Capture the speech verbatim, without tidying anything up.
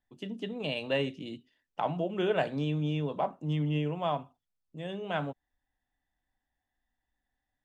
chín mươi chín ngàn đi thì tổng bốn đứa là nhiêu nhiêu rồi, bắp nhiêu nhiêu đúng không? Nhưng mà một